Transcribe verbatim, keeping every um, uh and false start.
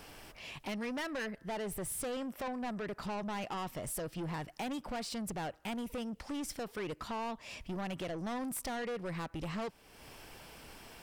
And remember, that is the same phone number to call my office. So if you have any questions about anything, please feel free to call. If you want to get a loan started, we're happy to help.